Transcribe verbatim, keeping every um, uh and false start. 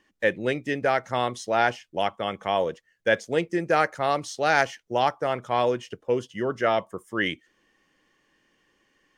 at linkedin.com slash locked on college. That's linkedin.com slash locked on college to post your job for free.